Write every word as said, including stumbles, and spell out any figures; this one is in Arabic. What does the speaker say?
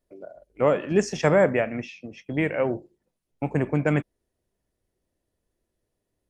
اللي هو لسه شباب يعني، مش مش كبير قوي. ممكن يكون ده